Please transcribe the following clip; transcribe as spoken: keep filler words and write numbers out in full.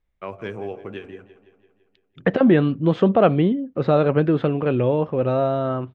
a ustedes o joyería. Están bien, no son para mí, o sea, de repente usan un reloj, ¿verdad?